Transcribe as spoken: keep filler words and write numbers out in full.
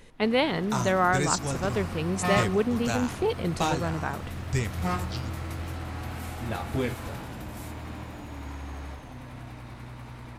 And then there are lots of other things that wouldn't even fit into the runabout. La puerta.